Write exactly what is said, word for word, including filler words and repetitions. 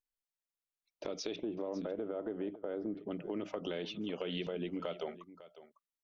Tatsächlich waren beide Werke wegweisend und ohne Vergleich in ihrer jeweiligen Gattung.